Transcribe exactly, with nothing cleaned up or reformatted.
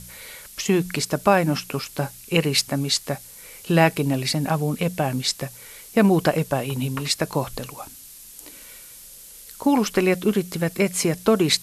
psyykkistä painostusta, eristämistä, lääkinnällisen avun epäämistä ja muuta epäinhimillistä kohtelua. Kuulustelijat yrittivät etsiä todisteita